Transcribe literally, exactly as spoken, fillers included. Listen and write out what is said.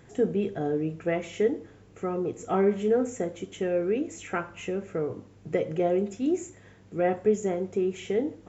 to be a regression from its original statutory structure from that guarantees representation